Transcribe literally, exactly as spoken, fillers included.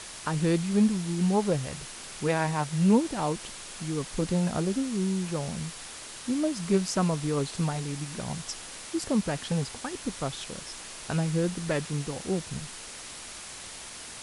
I heard you in the room overhead, where I have no doubt you were putting a little rouge on. You must give some of yours to my Lady Gaunt, whose complexion is quite preposterous, and I heard the bedroom door open.